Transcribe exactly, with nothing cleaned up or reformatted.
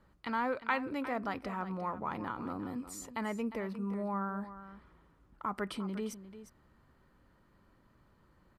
And I, I think I'd like to have more why not moments. And I think there's more opportunities.